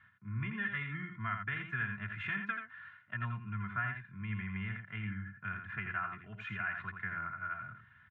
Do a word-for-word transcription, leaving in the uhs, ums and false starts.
minder E U, maar beter en efficiënter. En dan nummer vijf, meer, meer, meer, E U, uh, de federale optie eigenlijk uh, uh,